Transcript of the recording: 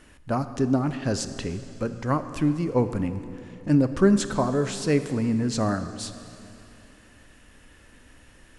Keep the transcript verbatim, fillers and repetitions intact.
Dot did not hesitate, but dropped through the opening, and the prince caught her safely in his arms.